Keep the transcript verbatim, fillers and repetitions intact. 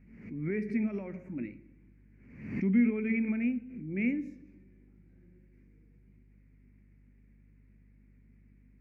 wasting a lot of money. To be rolling in money means